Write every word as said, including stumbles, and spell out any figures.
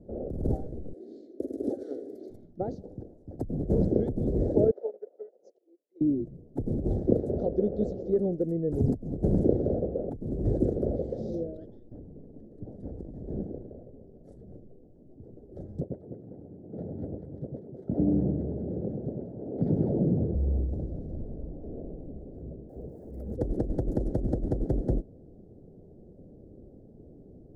Weißt du, du hast dreitausendfünfhundertfünfzig E P. Ich habe dreitausendvierhundertneunundneunzig. Ja.